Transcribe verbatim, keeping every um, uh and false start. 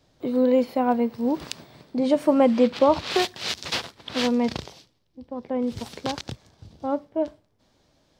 je voulais faire avec vous. Déjà, il faut mettre des portes. On va mettre une porte là, une porte là. Hop.